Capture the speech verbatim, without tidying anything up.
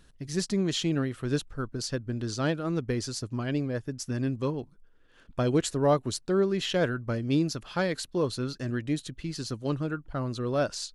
Existing machinery for this purpose had been designed on the basis of mining methods then in vogue, by which the rock was thoroughly shattered by means of high explosives and reduced to pieces of one hundred pounds or less.